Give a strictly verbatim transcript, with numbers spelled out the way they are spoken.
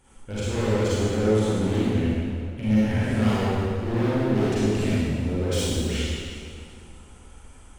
as well as for those that believe in, in half an hour, the Lord will take in the rest of the worship.